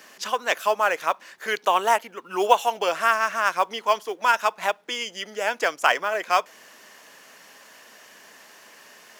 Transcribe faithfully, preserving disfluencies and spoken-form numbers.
ชอบแต่เข้ามาเลยครับคือตอนแรกที่รู้ว่าห้องเบอร์ห้าห้าห้าครับมีความสุขมากครับแฮปปี้ยิ้มแย้มแจ่มใสมากเลยครับ